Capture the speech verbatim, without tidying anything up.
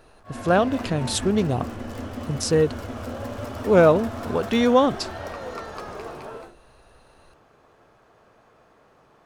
The flounder came swimming up and said, "Well, what do you want?"